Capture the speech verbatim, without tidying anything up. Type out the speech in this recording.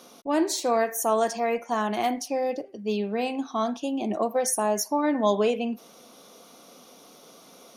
One short, solitary clown entered the ring honking an oversized horn while waving